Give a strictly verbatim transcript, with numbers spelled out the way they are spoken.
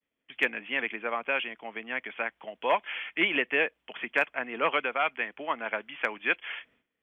canadien avec les avantages et inconvénients que ça comporte. Et il était, pour ces quatre années-là, redevable d'impôts en Arabie saoudite.